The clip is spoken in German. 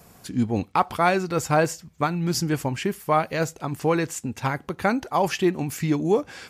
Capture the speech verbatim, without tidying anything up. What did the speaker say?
Übung. Abreise, das heißt, wann müssen wir vom Schiff, war erst am vorletzten Tag bekannt. Aufstehen um vier Uhr.